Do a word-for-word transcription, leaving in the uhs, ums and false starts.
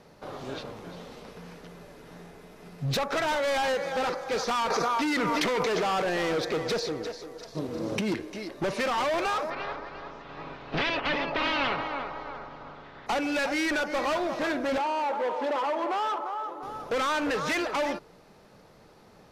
जकड़ा गया एक दरख्त के साथ कील ठोके जा रहे हैं उसके जिस्म कील। वो फिरऔन अल्लज़ीन तग़ौ फिल बिलाद, वो फिरऔन कुरान ने जिल